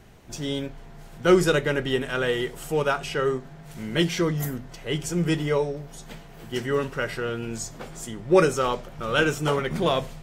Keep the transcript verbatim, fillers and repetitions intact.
Those that are going to be in L A for that show, make sure you take some videos, give your impressions, see what is up, and let us know in the club.